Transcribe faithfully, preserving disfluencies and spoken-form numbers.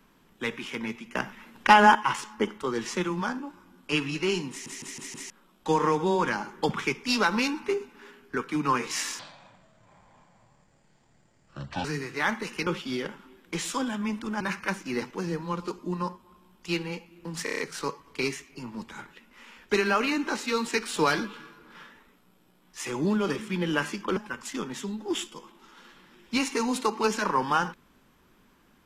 la epigenética, cada aspecto del ser humano evidencia, corrobora objetivamente lo que uno es. Entonces, desde antes que la biología es solamente una nazcas y después de muerto uno tiene un sexo que es inmutable. Pero la orientación sexual, según lo define la psicología, es un gusto. Y este gusto puede ser romántico,